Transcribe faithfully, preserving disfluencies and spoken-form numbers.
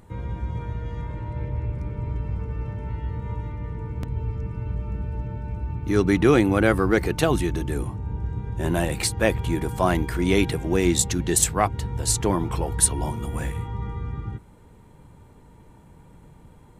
You'll be doing whatever Rika tells you to do, and I expect you to find creative ways to disrupt the Stormcloaks along the way.